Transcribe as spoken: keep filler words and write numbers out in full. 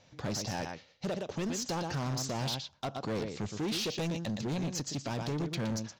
price tag. Hit up quince dot com slash upgrade for free shipping and three hundred sixty-five day returns